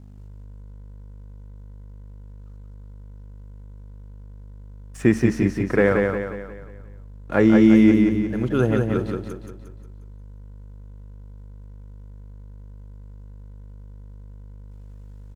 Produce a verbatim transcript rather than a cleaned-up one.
Sí, sí, sí, sí, creo. Hay, hay muchos ejemplos.